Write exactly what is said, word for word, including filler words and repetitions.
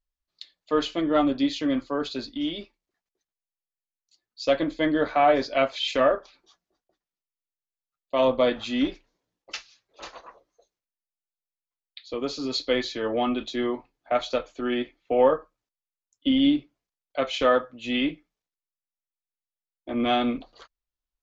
First finger on the D string in first is E. Second finger high is F sharp, followed by G. So this is a space here, one to two, half step three, four, E, F sharp, G, and then